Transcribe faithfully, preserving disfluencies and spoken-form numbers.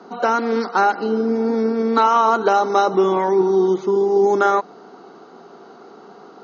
أَإِنَّا لَمَبْعُوثُونَ